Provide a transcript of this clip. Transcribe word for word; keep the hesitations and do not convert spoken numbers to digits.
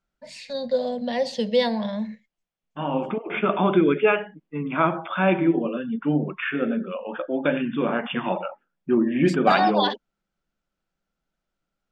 吃的蛮随便啦。哦，中午吃的哦，对，我记得嗯你还拍给我了，你中午吃的那个，我看我感觉你做的还是挺好的，有鱼对吧？有